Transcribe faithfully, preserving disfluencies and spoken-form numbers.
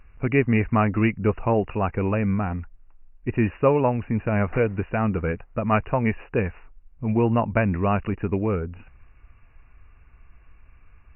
Forgive me if my Greek doth halt like a lame man. It is so long since I have heard the sound of it, that my tongue is stiff, and will not bend rightly to the words.